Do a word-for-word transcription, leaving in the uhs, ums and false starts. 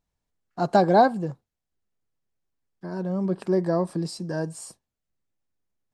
Ah, tá grávida? Caramba, que legal, felicidades.